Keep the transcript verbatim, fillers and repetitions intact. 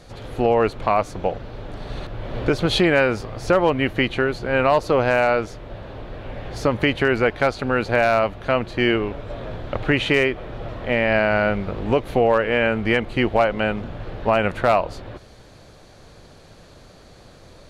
floors possible. This machine has several new features, and it also has some features that customers have come to appreciate and look for in the M Q Whiteman line of trowels.